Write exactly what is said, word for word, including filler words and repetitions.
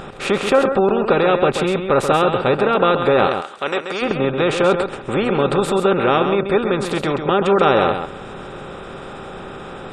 શિક્ષણ પૂરું કર્યા પછી પ્રસાદ હૈદરાબાદ ગયા અને પીઢ નિર્દેશક વી મધુસૂદન રાવની ફિલ્મ ઇન્સ્ટિટ્યૂટમાં જોડાયા.